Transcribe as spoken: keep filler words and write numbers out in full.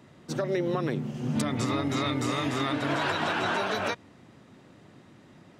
He's got any money?